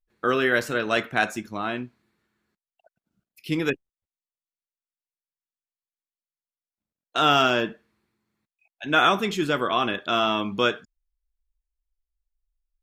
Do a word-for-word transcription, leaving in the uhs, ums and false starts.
Earlier, I said I like Patsy Cline. King of the uh, no, I don't think she was ever on it. Um, but